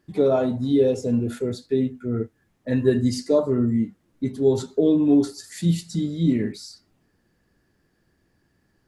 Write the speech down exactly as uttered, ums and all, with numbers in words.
ideas and the first paper and the discovery, it was almost fifty years.